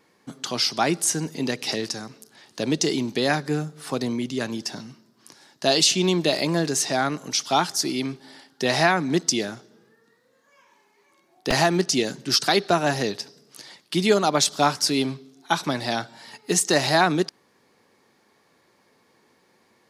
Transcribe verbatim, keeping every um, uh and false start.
drosch Weizen in der Kälte, damit er ihn berge vor den Midianitern. Da erschien ihm der Engel des Herrn und sprach zu ihm, der Herr mit dir, der Herr mit dir, du streitbarer Held. Gideon aber sprach zu ihm, ach mein Herr, ist der Herr mit